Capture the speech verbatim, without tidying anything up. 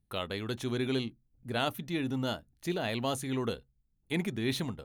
കടയുടെ ചുവരുകളിൽ ഗ്രാഫിറ്റി എഴുതുന്ന ചില അയൽവാസികളോട് എനിക്ക് ദേഷ്യമുണ്ട്.